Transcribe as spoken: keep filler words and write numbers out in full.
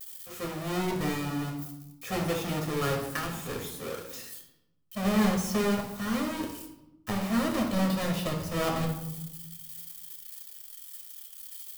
for you then transitioning to life after Stewart? Yeah, so I I had an internship throughout my